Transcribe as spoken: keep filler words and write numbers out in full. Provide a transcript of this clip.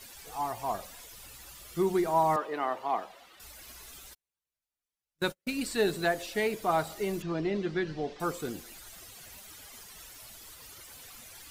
our heart, who we are in our heart. The pieces that shape us into an individual person